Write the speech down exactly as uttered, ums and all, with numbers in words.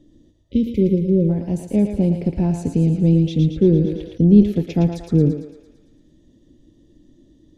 After the war, as airplane capacity and range improved, the need for charts grew.